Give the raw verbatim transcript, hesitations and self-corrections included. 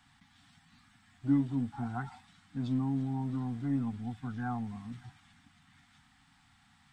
Google Pack is no longer available for download.